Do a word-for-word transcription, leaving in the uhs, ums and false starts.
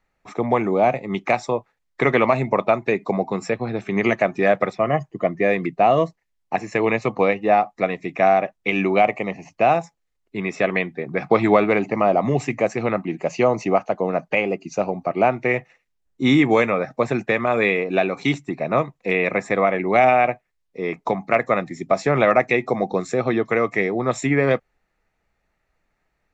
busqué un buen lugar. En mi caso, creo que lo más importante como consejo es definir la cantidad de personas, tu cantidad de invitados. Así según eso podés ya planificar el lugar que necesitas inicialmente. Después igual ver el tema de la música, si es una amplificación, si basta con una tele quizás o un parlante. Y bueno, después el tema de la logística, ¿no? Eh, reservar el lugar, eh, comprar con anticipación. La verdad que ahí como consejo yo creo que uno sí debe